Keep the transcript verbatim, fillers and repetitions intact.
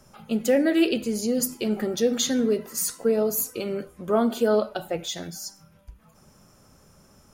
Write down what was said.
Internally, it is used in conjunction with squills in bronchial affections.